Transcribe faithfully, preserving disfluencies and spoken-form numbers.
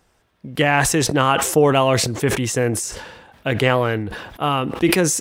gas is not four dollars and fifty cents a gallon, um, because